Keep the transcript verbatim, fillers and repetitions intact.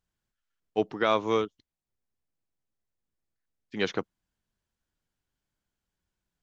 Ou pegavas, tinhas que